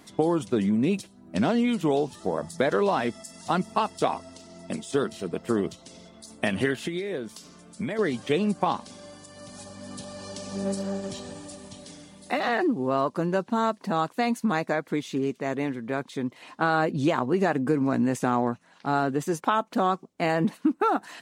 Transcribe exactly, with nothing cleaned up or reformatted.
explores the unique and unusual for a better life on Pop Talk in search of the truth. And here she is, Mary Jane Pop. And welcome to Pop Talk. Thanks, Mike. I appreciate that introduction. Uh, yeah, we got a good one this hour. Uh, this is Pop Talk, and